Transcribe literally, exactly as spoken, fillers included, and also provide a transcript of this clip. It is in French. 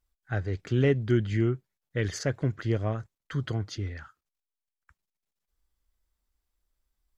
Avec l'aide de Dieu, elle s'accomplira tout entière.